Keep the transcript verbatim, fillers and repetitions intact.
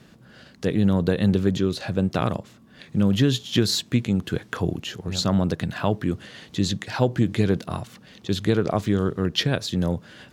that, you know, that individuals haven't thought of. You know, just, just speaking to a coach or yeah. someone that can help you, just help you get it off. Just get it off your, your chest, you know.